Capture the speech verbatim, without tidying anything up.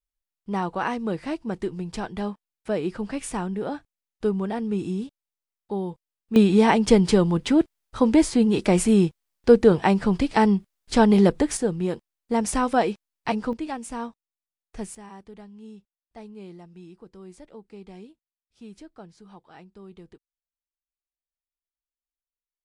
Nào có ai mời khách mà tự mình chọn đâu. Vậy không khách sáo nữa, tôi muốn ăn mì Ý. Ồ, mì Ý à? Anh chần chờ một chút, không biết suy nghĩ cái gì. Tôi tưởng anh không thích ăn, cho nên lập tức sửa miệng. Làm sao vậy? Anh không thích ăn sao? Thật ra tôi đang nghi, tay nghề làm mì Ý của tôi rất ok đấy. Khi trước còn du học ở Anh tôi đều tự